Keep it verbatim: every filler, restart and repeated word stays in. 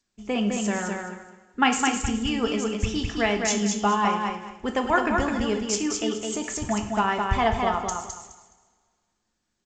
Thanks, sir. My C P U is a Peak-Red G five with a workability of two eighty-six point five petaflops.